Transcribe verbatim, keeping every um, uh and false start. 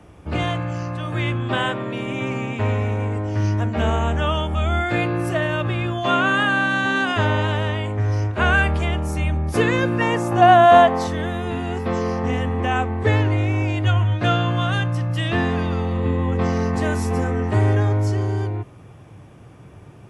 To remind me I'm not over it. Tell me why I can't seem to face the truth, and I really don't know what to do. Just a little too